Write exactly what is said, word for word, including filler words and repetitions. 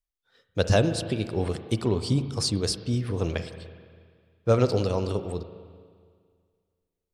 Met hem spreek ik over ecologie als U S P voor een merk. We hebben het onder andere over de